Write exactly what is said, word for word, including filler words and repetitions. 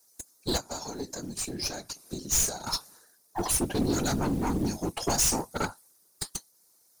La parole est à Monsieur Jacques Pélissard, pour soutenir l'amendement numéro trois cent un.